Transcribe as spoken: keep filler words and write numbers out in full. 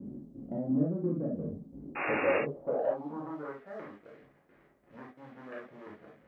and never be better. Okay, so are you moving or changing things? This is the recognition.